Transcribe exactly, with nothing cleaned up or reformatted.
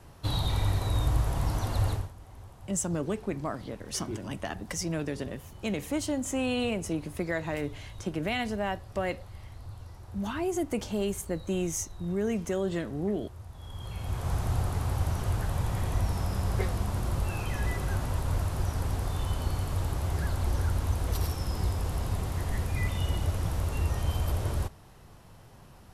in some illiquid market or something like that, because you know there's an inefficiency, and so you can figure out how to take advantage of that. But why is it the case that these really diligent rules